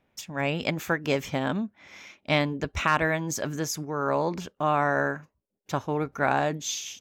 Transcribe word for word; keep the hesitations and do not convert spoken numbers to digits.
right? And forgive him. And the patterns of this world are to hold a grudge,